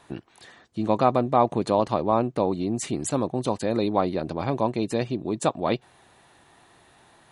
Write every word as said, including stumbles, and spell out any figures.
演講嘉賓包括咗台灣導演前新聞工作者李惠仁同埋香港記者協會執委。